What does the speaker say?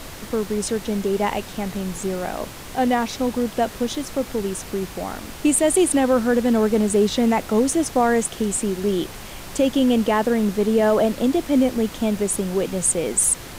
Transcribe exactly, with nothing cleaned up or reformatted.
for research and data at Campaign Zero, a national group that pushes for police reform. He says he's never heard of an organization that goes as far as Casey Leap, taking and gathering video and independently canvassing witnesses.